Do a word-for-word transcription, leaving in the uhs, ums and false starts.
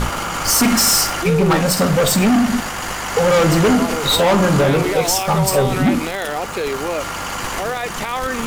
six into minus one percent overall zero, solve and value x comes out. Right there, I'll tell you what. All right, Tower